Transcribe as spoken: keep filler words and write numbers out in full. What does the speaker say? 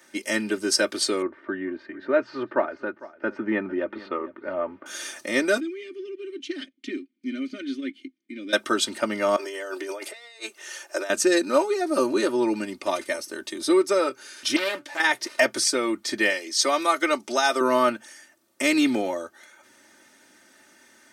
the end of this episode for you to see. So that's a surprise. That's that's at the end of the episode. Um, and uh, then we have a little bit of a chat too. You know, it's not just like, you know, that person coming on the air and being like, "Hey," and that's it. No, we have a we have a little mini podcast there too. So it's a jam-packed episode today. So I'm not going to blather on anymore.